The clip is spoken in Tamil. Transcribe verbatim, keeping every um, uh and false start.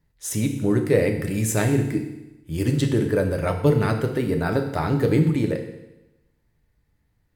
சீட் முழுக்க கிரீஸா இருக்கு, எரிஞ்சுட்டு இருக்கிற அந்த ரப்பர் நாத்தத்தை என்னால தாங்கவே முடியல.